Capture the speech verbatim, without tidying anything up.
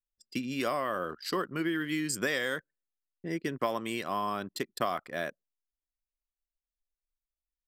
T E R, short movie reviews there. You can follow me on TikTok at